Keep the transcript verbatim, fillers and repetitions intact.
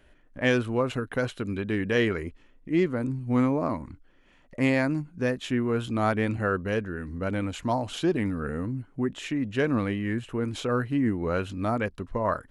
as was her custom to do daily, even when alone, and that she was not in her bedroom, but in a small sitting room, which she generally used when Sir Hugh was not at the park.